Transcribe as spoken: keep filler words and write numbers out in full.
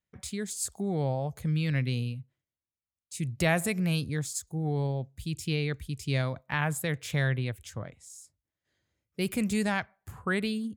to your school community to designate your school P T A or P T O as their charity of choice. They can do that pretty